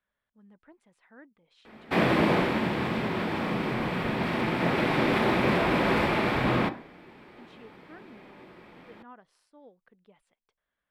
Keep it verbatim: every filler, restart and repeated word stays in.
When the princess heard this, she and she had firmly believed that not a soul could guess it.